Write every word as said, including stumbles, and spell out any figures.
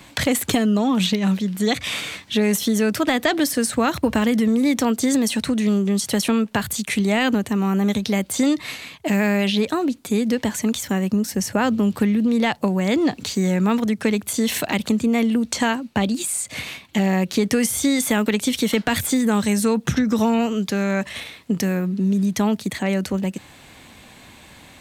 presque un an, j'ai envie de dire. Je suis autour de la table ce soir pour parler de militantisme et surtout d'une, d'une situation particulière, notamment en Amérique latine. Euh, j'ai invité deux personnes qui sont avec nous ce soir. Donc Ludmila Owen, qui est membre du collectif Argentina Lucha Paris, euh, qui est aussi, c'est un collectif qui fait partie d'un réseau plus grand de, de militants qui travaillent autour de la